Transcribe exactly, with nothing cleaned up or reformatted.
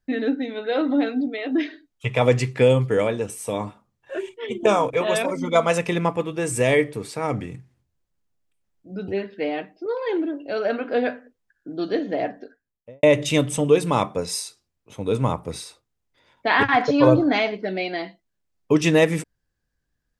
assim, meu Deus, morrendo de medo. Ficava de camper, olha só. Então, eu É, gostava de jogar mais aquele mapa do deserto, sabe? do deserto. Não lembro. Eu lembro que eu já... Do deserto. É, tinha, são dois mapas. São dois mapas. Esse Tá, ah, que eu tô tinha um de falando- neve também, né? O de neve